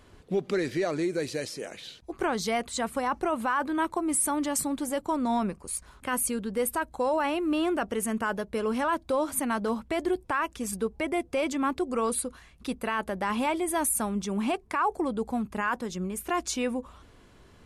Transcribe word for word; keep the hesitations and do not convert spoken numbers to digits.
como prevê a lei das S As. O projeto já foi aprovado na Comissão de Assuntos Econômicos. Cacildo destacou a emenda apresentada pelo relator, senador Pedro Taques, do P D T de Mato Grosso, que trata da realização de um recálculo do contrato administrativo